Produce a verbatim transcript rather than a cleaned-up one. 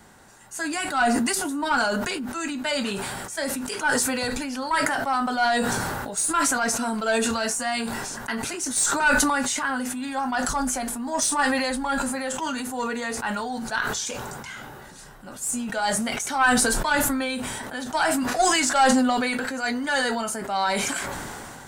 So yeah guys, this was Marla, the big booty baby. So if you did like this video, please like that button below, or smash the like button below, shall I say. And please subscribe to my channel if you like my content for more Smite videos, Minecraft videos, Call of Duty four videos, and all that shit. And I'll see you guys next time, so it's bye from me, and it's bye from all these guys in the lobby, because I know they want to say bye.